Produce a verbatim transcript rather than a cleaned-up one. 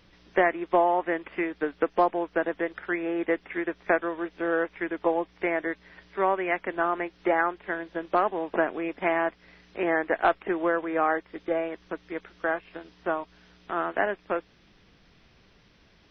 that evolve into the, the bubbles that have been created through the Federal Reserve, through the gold standard, through all the economic downturns and bubbles that we've had, and up to where we are today. It's supposed to be a progression. So uh, that is supposed